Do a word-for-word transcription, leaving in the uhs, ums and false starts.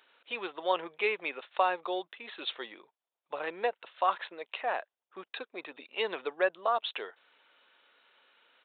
He was the one who gave me the five gold pieces for you. But I met the fox and the cat, who took me to the Inn of the Red Lobster."